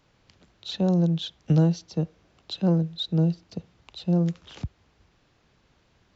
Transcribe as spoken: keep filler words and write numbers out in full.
челлендж настя челлендж настя челлендж